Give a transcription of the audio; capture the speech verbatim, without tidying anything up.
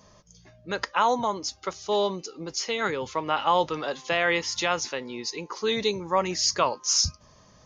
McAlmont performed material from that album at various jazz venues, including Ronnie Scott's.